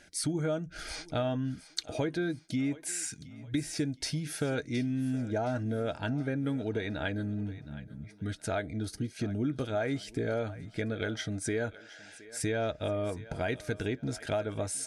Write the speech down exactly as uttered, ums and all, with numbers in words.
Zuhören. Ähm, heute geht's ein bisschen tiefer in ja eine Anwendung oder in einen, ich möchte sagen, Industrie vier Punkt null Bereich, der generell schon sehr, sehr äh, breit vertreten ist, gerade was